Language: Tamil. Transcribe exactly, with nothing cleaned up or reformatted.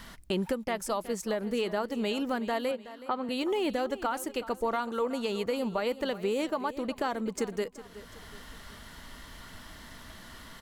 இன்கம் டாக்ஸ் ஆபீஸ்ல இருந்து ஏதாவது மெயில் வந்தாலே அவங்க இன்னும் ஏதாவது காசு கேட்க போறாங்களோன்னு என் இதயம் பயத்துல வேகமா துடிக்க ஆரம்பிச்சிருது.